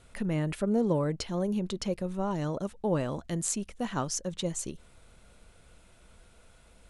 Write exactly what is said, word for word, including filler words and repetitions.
command from the Lord telling him to take a vial of oil and seek the house of Jesse.